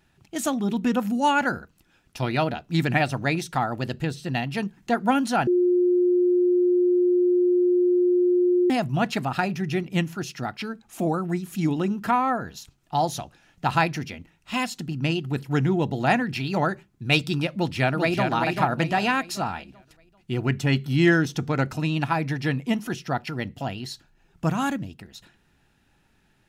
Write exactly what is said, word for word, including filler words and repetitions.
is a little bit of water. Toyota even has a race car with a piston engine that runs on. They have much of a hydrogen infrastructure for refueling cars. Also, the hydrogen has to be made with renewable energy, or making it will generate, will generate a lot of carbon dioxide. It would take years to put a clean hydrogen infrastructure in place, but automakers,